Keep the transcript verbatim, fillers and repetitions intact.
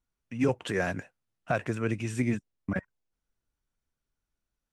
Yoktu yani. Herkes böyle gizli gizli.